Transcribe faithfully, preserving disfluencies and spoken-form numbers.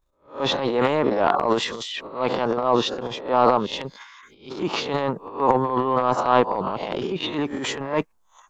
başına yemeğe bile alışmış, buna kendini alıştırmış bir adam için iki kişinin sorumluluğuna sahip olmak, yani iki kişilik düşünmek